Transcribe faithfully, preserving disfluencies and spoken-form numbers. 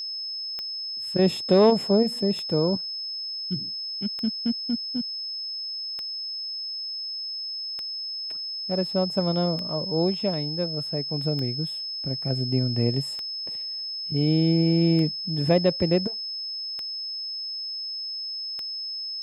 Sextou, foi? Sextou. Cara, esse final de semana, a- hoje ainda, vou sair com os amigos pra casa de um deles. E vai depender do.